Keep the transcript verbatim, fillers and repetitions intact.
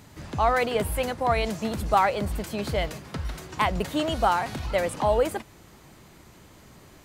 Already a Singaporean beach bar institution. At Bikini Bar, there is always a